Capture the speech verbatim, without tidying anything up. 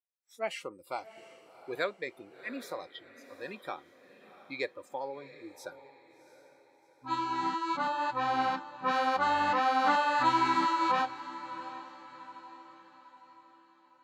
fresh from the factory, without making any selections of any kind, you get the following reed sound.